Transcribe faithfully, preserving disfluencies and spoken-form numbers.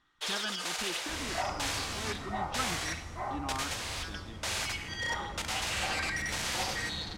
Kevin will pay tribute when he joins us in our